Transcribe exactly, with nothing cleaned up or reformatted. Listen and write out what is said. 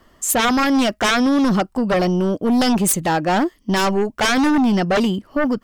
ಸಾಮಾನ್ಯ ಕಾನೂನು ಹಕ್ಕುಗಳನ್ನು ಉಲ್ಲಂಘಿಸಿದಾಗ ನಾವು ಕಾನೂನಿನ ಬಳಿ ಹೋಗುತ್ತೇವೆ.